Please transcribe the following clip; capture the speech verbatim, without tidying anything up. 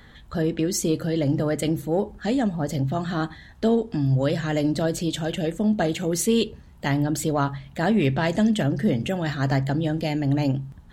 佢表示佢領導嘅政府喺任何情況下都唔會下令再次採取封閉措施，但暗示話假如拜登掌權將會下達咁樣嘅命令。